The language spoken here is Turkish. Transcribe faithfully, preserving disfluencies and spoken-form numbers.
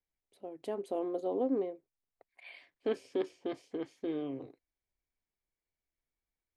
Soracağım, sormaz olur muyum?